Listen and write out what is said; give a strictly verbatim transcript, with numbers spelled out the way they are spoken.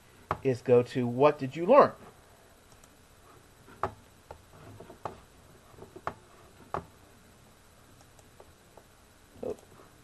is go to what did you learn?